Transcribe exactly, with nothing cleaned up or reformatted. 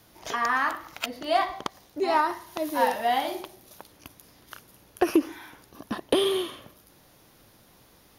A, is it? Yeah, I see. Alright, ready?